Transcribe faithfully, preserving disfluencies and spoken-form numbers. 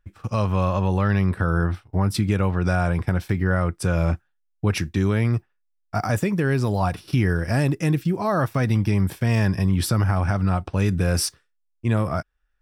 of a, of a learning curve. Once you get over that and kind of figure out uh, what you're doing, I think there is a lot here. And, and if you are a fighting game fan and you somehow have not played this, you know,